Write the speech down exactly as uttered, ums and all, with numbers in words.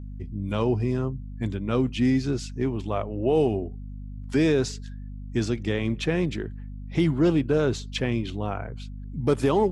know him and to know Jesus, it was like, whoa, this is a game changer. He really does change lives. But the only